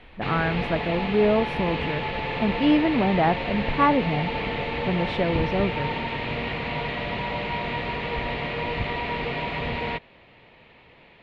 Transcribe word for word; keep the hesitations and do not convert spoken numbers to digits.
the arms like a real soldier, and even went up and patted him when the show was over.